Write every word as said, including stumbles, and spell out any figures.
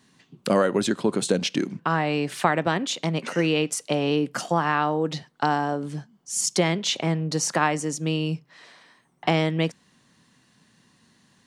All right. What does your cloak of stench do? I fart a bunch, and it creates a cloud of stench and disguises me and makes